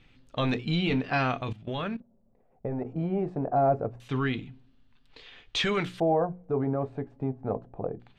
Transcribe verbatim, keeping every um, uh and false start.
on the E and A of one, and the E's and A's of three. Two and four, there'll be no sixteenth notes played.